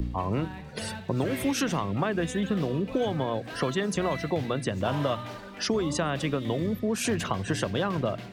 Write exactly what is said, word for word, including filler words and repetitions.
农夫市场卖的是一些农货吗？首先请老师给我们简单的说一下这个农夫市场是什么样的，